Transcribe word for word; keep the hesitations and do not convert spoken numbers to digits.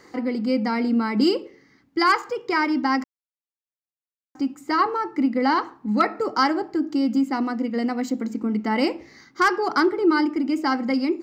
ಗಳಿಗೆ ದಾಳಿ ಮಾಡಿ ಪ್ಲಾಸ್ಟಿಕ್ ಕ್ಯಾರಿ ಬ್ಯಾಗ್ ಪ್ಲಾಸ್ಟಿಕ್ ಸಾಮಗ್ರಿಗಳ ಒಟ್ಟು ಅರವತ್ತು ಕೆಜಿ ಸಾಮಗ್ರಿಗಳನ್ನು ವಶಪಡಿಸಿಕೊಂಡಿದ್ದಾರೆ ಹಾಗೂ ಅಂಗಡಿ ಮಾಲೀಕರಿಗೆ ಸಾವಿರದ ಎಂಟು